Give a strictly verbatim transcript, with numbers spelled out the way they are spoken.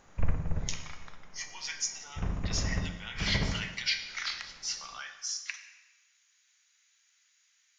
Vorsitzender des Hennebergischen Fränkischen Geschichtsvereins.